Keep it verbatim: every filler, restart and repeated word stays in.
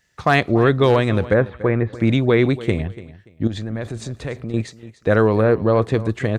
client where we're going in the best way, in a speedy way we can, using the methods and techniques that are rel relative to transportation.